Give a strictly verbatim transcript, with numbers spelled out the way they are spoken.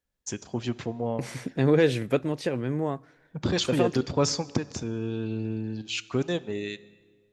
C'est trop vieux pour moi, hein. Ouais, je vais pas te mentir, même moi, hein. Après, je Ça crois qu'il fait y a un deux, truc. trois sons, peut-être, euh, je connais, mais